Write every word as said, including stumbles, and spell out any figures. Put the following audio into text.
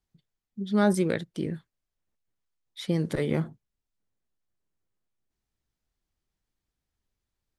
Es más divertido, siento yo.